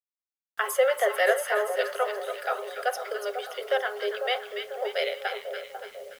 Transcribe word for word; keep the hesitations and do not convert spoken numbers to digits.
ასევე დაწერა საორკესტრო მუსიკა, მუსიკას ფილმებისთვის და რამდენიმე ოპერეტა.